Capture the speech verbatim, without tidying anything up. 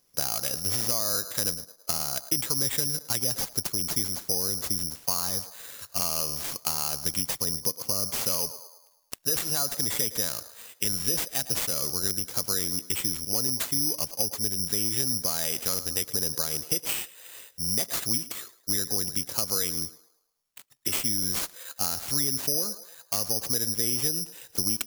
about it. This is our kind of uh, intermission, I guess, between season four and season five of uh, the Geeksplained Book Club. So this is how it's going to shake down. In this episode, we're going to be covering issues one and two of Ultimate Invasion by Jonathan Hickman and Brian Hitch. Next week, we are going to be covering issues uh, three and four of Ultimate Invasion. The week